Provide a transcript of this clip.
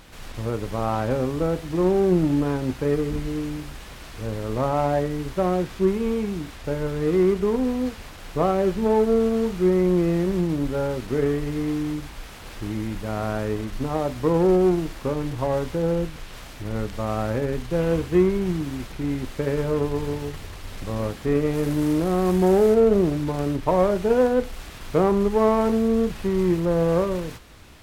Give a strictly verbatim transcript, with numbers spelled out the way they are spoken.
Where the violets bloom and fade, their lives are sweet, their idle lies mouldering in the grave. He died not broken-hearted, nor by disease he fell, but in a moment parted from the one she loved